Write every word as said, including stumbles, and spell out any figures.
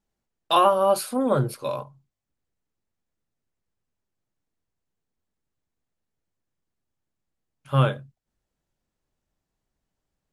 ああ、そうなんですか。はい。